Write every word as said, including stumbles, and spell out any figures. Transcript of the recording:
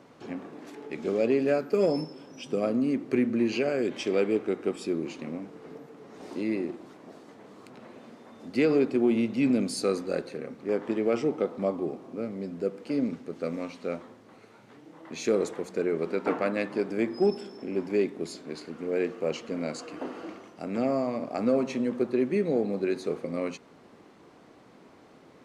И говорили о том, что они приближают человека ко Всевышнему и делают его единым с Создателем. Я перевожу как могу, да, миддапким, потому что, еще раз повторю, вот это понятие двейкут или двейкус, если говорить по-ашкеназски, оно, оно очень употребимо у мудрецов, оно очень